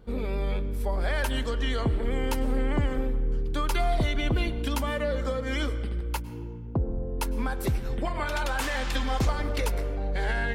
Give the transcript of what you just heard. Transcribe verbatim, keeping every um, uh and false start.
Mm, for head you go to your mm, today be me, tomorrow it go be you. Matic, one my lala net to my pancake.